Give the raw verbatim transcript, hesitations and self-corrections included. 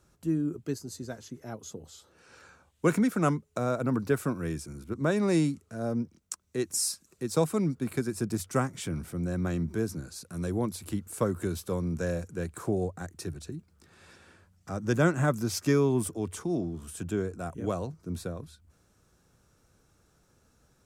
do businesses actually outsource? Well, it can be for a, num- uh, a number of different reasons, but mainly um, it's it's often because it's a distraction from their main business and they want to keep focused on their, their core activity. Uh, they don't have the skills or tools to do it that yep. well themselves.